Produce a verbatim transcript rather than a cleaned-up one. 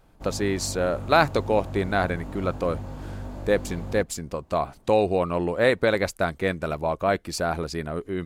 Mutta siis lähtökohtiin nähden, niin kyllä toi Tepsin, Tepsin tota, touhu on ollut, ei pelkästään kentällä, vaan kaikki sählä siinä y-